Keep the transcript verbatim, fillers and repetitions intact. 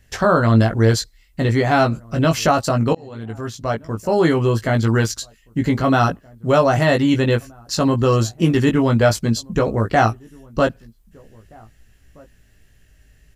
turn on that risk. And if you have enough shots on goal and a diversified portfolio of those kinds of risks, you can come out well ahead, even if some of those individual investments don't work out. But